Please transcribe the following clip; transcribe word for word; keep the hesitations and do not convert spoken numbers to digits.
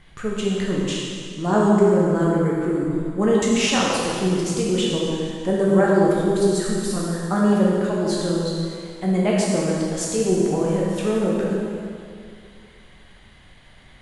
Approaching coach, louder and louder it grew. One or two shouts became distinguishable, then the rattle of horses' hoofs on uneven cobblestones, and the next moment a stable boy had thrown open